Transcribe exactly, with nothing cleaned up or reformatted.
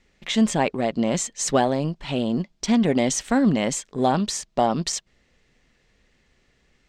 Injection site redness, swelling, pain, tenderness, firmness, lumps, bumps,